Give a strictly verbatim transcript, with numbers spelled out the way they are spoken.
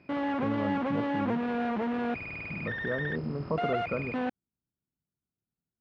بس يعني من فترة للتانية